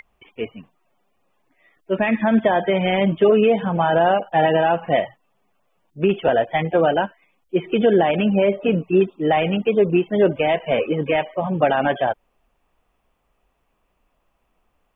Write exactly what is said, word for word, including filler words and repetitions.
Spacing. तो friends हम चाहते हैं जो ये हमारा पैराग्राफ है बीच वाला सेंटर वाला, इसकी जो लाइनिंग है इसकी बीच लाइनिंग के जो बीच में जो गैप है इस गैप को हम बढ़ाना चाहते हैं।